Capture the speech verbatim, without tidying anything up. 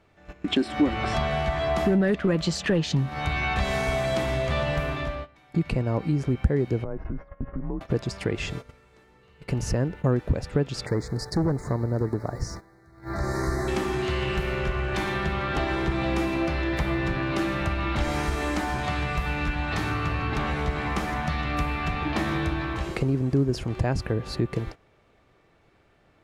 It just works. Remote registration. You can now easily pair your devices with remote registration. You can send or request registrations to and from another device. You can even do this from Tasker, so you can